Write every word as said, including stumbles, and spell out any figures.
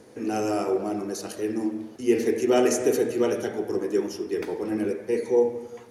Nada humano me es ajeno y el festival, este festival está comprometido con su tiempo. Pone en el espejo